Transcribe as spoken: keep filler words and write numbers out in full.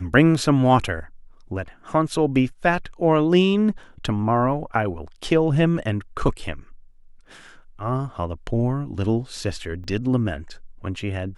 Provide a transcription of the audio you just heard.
Bring some water. Let Hansel be fat or lean. Tomorrow I will kill him and cook him." Ah, how the poor little sister did lament when she had